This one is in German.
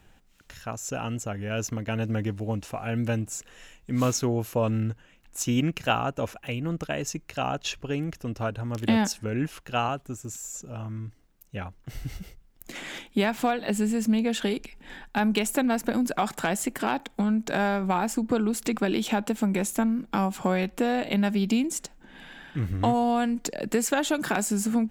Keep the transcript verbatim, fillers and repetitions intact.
krasse Ansage, ja, ist man gar nicht mehr gewohnt. Vor allem, wenn es immer so von zehn Grad auf einunddreißig Grad springt und heute haben wir wieder ja. zwölf Grad. Das ist, ähm, ja. Ja, voll. Also es ist mega schräg. Ähm, gestern war es bei uns auch dreißig Grad und äh, war super lustig, weil ich hatte von gestern auf heute N R W-Dienst. Mhm. Und das war schon krass. Also vom